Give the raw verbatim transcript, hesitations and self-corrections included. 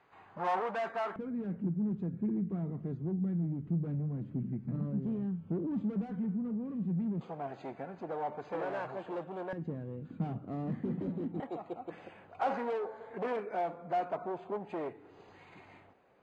نو هغه دا کار کړی یا کلیپونه چت کړی په هغه فیسبوک باندې یوټیوب باندې مشهور دي کنه او اوس به دا کلیپونه ګورم چې دی به شنه شي کنه چې دا واپس نه نه کلیپونه نه چاره ها اسی ډېر دا تاسو کوم چې